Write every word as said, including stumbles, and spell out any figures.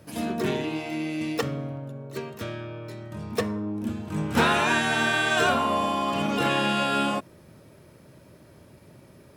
to be.